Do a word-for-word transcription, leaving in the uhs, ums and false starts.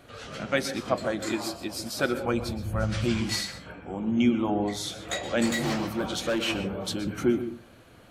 Uh, basically, PUPAID is, is instead of waiting for M Ps or new laws or any form of legislation to improve